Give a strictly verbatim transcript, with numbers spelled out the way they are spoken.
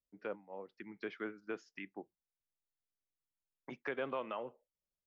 muita morte e muitas coisas desse tipo. E querendo ou não,